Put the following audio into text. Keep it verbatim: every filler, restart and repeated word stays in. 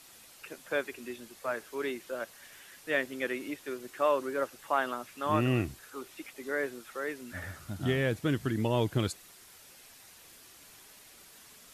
perfect conditions to play footy. So the only thing you got to get used to is the cold. We got off the plane last night. Mm. It was six degrees. It was freezing. Yeah, it's been a pretty mild kind of